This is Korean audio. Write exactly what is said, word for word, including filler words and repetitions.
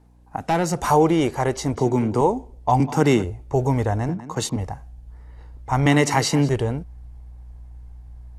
따라서 바울이 가르친 복음도 엉터리 복음이라는 것입니다. 반면에 자신들은